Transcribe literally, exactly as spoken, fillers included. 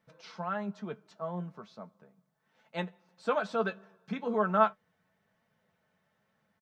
trying to atone for something. And so much so that people who are not